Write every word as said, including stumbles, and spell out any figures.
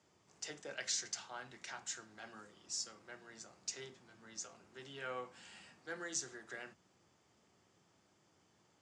take that extra time to capture memories. So memories on tape, memories on video, memories of your grandparents.